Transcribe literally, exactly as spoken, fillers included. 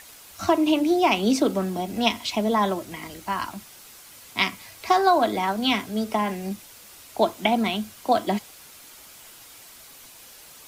คอนเทนต์ที่ใหญ่ที่สุดบนเว็บเนี่ยใช้เวลาโหลดนานหรือเปล่าอ่ะถ้าโหลดแล้วเนี่ยมีการกดได้ไหมกดแล้ว